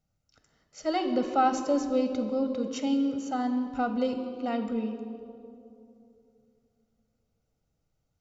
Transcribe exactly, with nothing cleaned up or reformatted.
Select the fastest way to go to Cheng San Public Library.